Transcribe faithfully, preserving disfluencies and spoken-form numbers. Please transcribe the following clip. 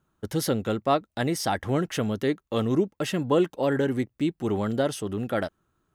अर्थसंकल्पाक आनी सांठवण क्षमतेक अनुरूप अशें बल्क ऑर्डर विकपी पुरवणदार सोदून काडात.